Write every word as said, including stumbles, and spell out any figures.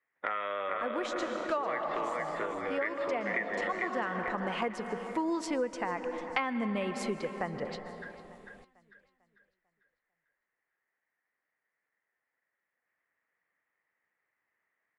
I wish to God, the oak den would tumble down upon the heads of the fools who attack and the knaves who defend it.